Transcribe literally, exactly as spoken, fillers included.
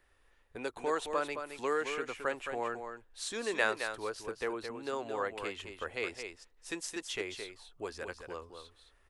and the corresponding flourish of the French horn soon announced to us that there was no more occasion for haste, since the chase was at a close.